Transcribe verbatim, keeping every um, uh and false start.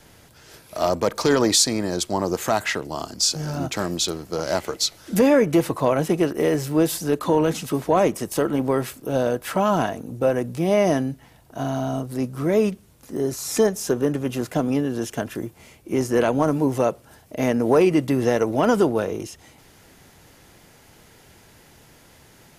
Uh, but clearly seen as one of the fracture lines yeah. in terms of uh, efforts. Very difficult. I think it is with the coalitions with whites. It's certainly worth uh, trying. But again, uh, the great uh, sense of individuals coming into this country is that I want to move up, and the way to do that, or one of the ways,